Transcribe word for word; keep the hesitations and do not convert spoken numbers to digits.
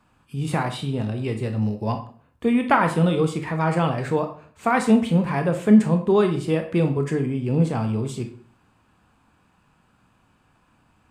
一下吸引了业界的目光。对于大型的游戏开发商来说，发行平台的分成多一些，并不至于影响游戏